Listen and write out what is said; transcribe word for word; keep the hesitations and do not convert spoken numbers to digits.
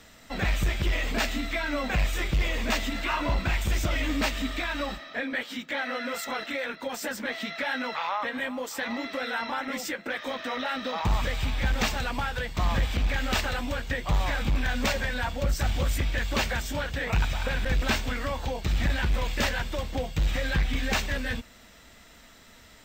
Mexican, mexicano, Mexican, mexicano, Mexican. Soy un mexicano, el mexicano no es cualquier cosa, es mexicano. uh-huh. Tenemos el mundo en la mano y siempre controlando. uh-huh. Mexicano hasta la madre, uh-huh. mexicano hasta la muerte. uh-huh. Cargo una nueve en la bolsa por si te toca suerte. uh-huh. Verde, blanco y rojo, en la frontera topo. El águila en el